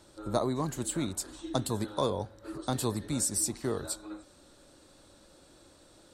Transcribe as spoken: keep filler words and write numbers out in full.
that we won't retreat until the oil, until the peace is secured.